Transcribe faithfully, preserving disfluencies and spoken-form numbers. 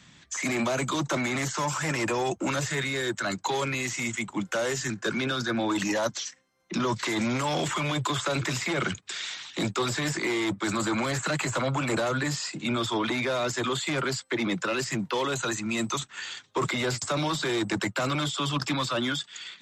Sin embargo, también esto generó una serie de trancones y dificultades en términos de movilidad, lo que no fue muy constante el cierre. Entonces, eh, pues nos demuestra que estamos vulnerables y nos obliga a hacer los cierres perimetrales en todos los establecimientos, porque ya estamos eh, detectando en estos últimos años